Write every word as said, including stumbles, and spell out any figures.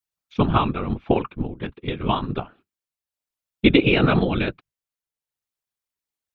som handlar om folkmordet i Rwanda. I det ena målet